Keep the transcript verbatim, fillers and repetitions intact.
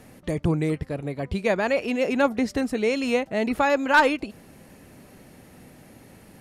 Detonate करने का। ठीक है, मैंने इनफ डिस्टेंस ले ली है and if I am right